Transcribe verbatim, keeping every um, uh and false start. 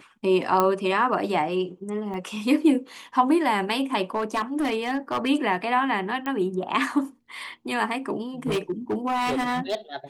Thì ừ, thì đó bởi vậy nên là, kiểu, giống như hông biết là mấy thầy cô chấm thi á có biết là cái đó là nó nó bị giả hông? Nhưng mà thấy cũng thì cũng cũng qua Mình không ha. biết là